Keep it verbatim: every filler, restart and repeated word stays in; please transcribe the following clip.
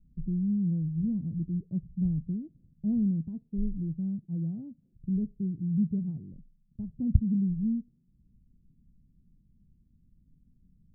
les pays où on vit, les pays occidentaux, ont un impact sur les gens ailleurs. Puis là, c'est littéral. Parce qu'on privilégie